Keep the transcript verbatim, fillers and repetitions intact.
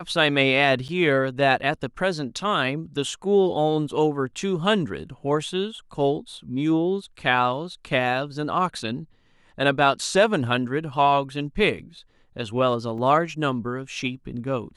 Perhaps I may add here that at the present time, the school owns over two hundred horses, colts, mules, cows, calves, and oxen, and about seven hundred hogs and pigs, as well as a large number of sheep and goats.